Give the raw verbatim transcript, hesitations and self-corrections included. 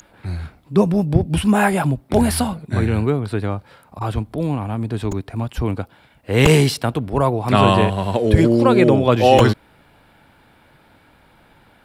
네. 너 뭐 뭐 무슨 마약이야? 뭐 뽕했어? 네. 막 이러는 거예요. 그래서 제가 아, 전 뽕은 안 합니다. 저 그 대마초. 그러니까 에이씨, 난 또 뭐라고 하면서 아, 이제 되게 쿨하게 넘어가 주시고. 어.